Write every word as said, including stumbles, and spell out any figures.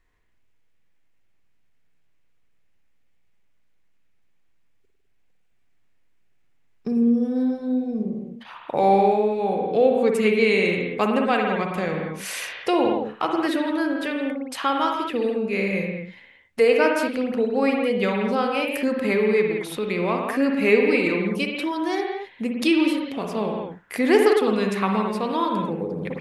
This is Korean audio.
음, 어, 오, 그 되게 맞는 말인 것 같아요. 또, 아, 근데 저는 좀 자막이 좋은 게 내가 지금 보고 있는 영상의 그 배우의 목소리와 그 배우의 연기 톤을 느끼고 싶어서 그래서 저는 자막을 선호하는 거거든요.